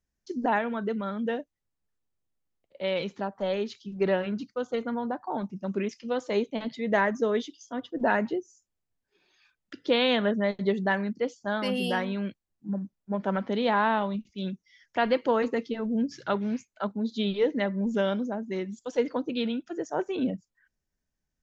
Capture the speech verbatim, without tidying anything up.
dar uma demanda é, estratégica e grande que vocês não vão dar conta. Então, por isso que vocês têm atividades hoje que são atividades pequenas, né? De ajudar em uma impressão, Sim. ajudar em um, montar material, enfim, para depois, daqui a alguns, alguns, alguns dias, né? Alguns anos, às vezes, vocês conseguirem fazer sozinhas.